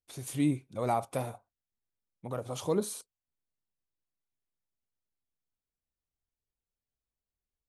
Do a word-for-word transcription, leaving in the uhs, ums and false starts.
في ثلاثة لو لعبتها. ما جربتهاش خالص.